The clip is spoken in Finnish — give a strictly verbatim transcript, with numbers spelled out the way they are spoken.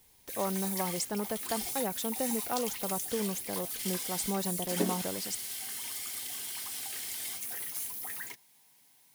on vahvistanut, että Ajax on tehnyt alustavat tunnustelut Niklas Moisanderin mahdollisesti